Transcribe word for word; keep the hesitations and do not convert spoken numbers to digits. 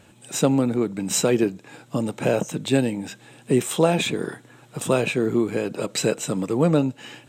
someone who had been sighted on the path to Jennings, a flasher, a flasher who had upset some of the women